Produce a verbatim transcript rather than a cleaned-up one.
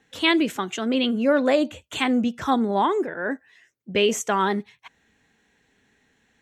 can be functional, meaning your leg can become longer based on